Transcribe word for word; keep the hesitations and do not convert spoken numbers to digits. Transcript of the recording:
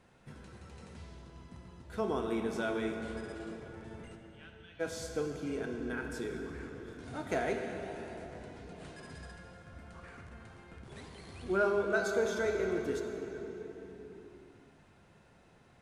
Come on, Leader Zoe. Just Stunky and Natu. Okay. Well, let's go straight in with this.